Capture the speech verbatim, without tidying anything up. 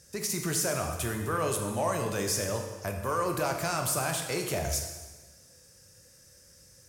sixty percent off during Burrow's Memorial Day sale at burrow.com slash ACAST.